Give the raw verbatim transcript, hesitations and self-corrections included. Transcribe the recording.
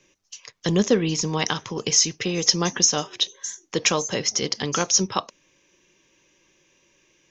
Another reason why Apple is superior to Microsoft, the troll posted, and grab some pop.